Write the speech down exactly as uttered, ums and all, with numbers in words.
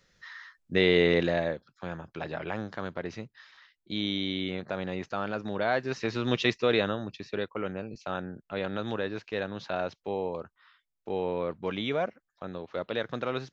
de la, ¿cómo se llama? Playa Blanca, me parece. Y también ahí estaban las murallas, eso es mucha historia, ¿no? Mucha historia colonial. Estaban, había unas murallas que eran usadas por, por Bolívar cuando fue a pelear contra los